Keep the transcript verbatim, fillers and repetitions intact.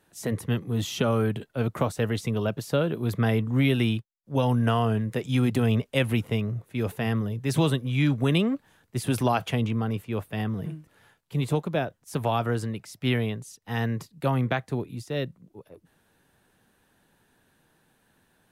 sentiment was showed across every single episode. It was made really well known that you were doing everything for your family. This wasn't you winning. This was life-changing money for your family. Mm. Can you talk about Survivor as an experience and going back to what you said?